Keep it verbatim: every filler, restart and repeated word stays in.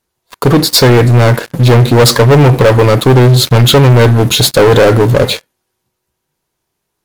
Wkrótce jednak, dzięki łaskawemu prawu natury, zmęczone nerwy przestały reagować.